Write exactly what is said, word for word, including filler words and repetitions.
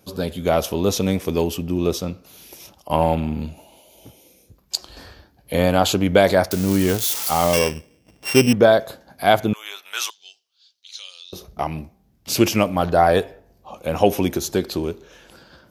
Thank you guys for listening, for those who do listen. Um, and I should be back after New Year's. I should be back after New Year's miserable because I'm switching up my diet and hopefully could stick to it.